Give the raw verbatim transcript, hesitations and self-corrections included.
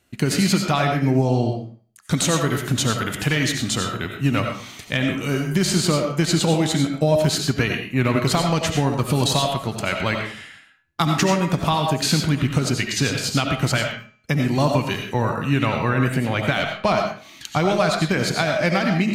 because he's a dyed-in-the-wool conservative conservative, today's conservative, you know. And uh, this is a, this is always an office debate, you know, because I'm much more of the philosophical type. Like, I'm drawn into politics simply because it exists, not because I have any love of it or, you know, or anything like that. But I will ask you this, I, and I didn't mean